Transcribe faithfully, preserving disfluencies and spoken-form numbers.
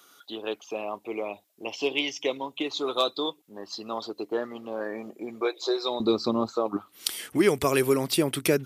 Je dirais que c'est un peu la, la cerise qui a manqué sur le râteau, mais sinon c'était quand même une, une, une bonne saison dans son ensemble. Oui, on parlait volontiers en tout cas